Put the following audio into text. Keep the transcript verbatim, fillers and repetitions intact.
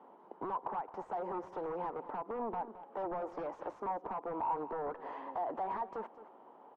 not quite to say Houston, we have a problem, but there was, yes, a small problem on board. Uh, they had to